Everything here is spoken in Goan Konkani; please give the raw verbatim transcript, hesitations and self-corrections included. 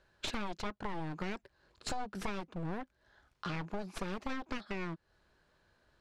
शाळेच्या प्रयोगात चूक जायत म्हूण आबूज जायत रावता हांव.